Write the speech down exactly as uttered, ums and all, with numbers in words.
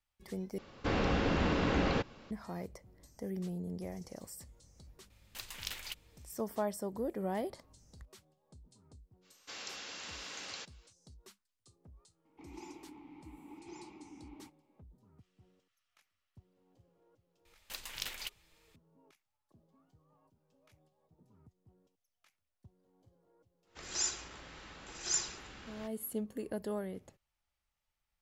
between the and hide the remaining yarn tails. So far so good, right? I simply adore it.